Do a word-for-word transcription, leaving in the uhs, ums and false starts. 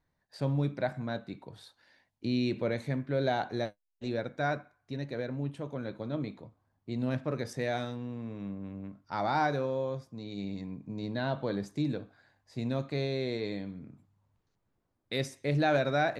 son muy pragmáticos. Y, por ejemplo, la, la libertad tiene que ver mucho con lo económico. Y no es porque sean avaros ni, ni nada por el estilo, sino que es, es la verdad